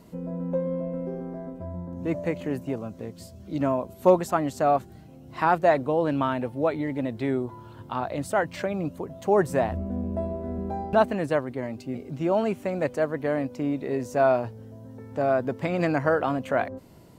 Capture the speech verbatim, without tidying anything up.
Big picture is the Olympics. You know, focus on yourself, have that goal in mind of what you're gonna do, uh, and start training for, towards that. Nothing is ever guaranteed. The only thing that's ever guaranteed is uh, the, the pain and the hurt on the track.